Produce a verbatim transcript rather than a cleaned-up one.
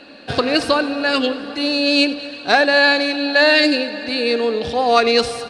مخلصا له الدين ألا لله الدين الخالص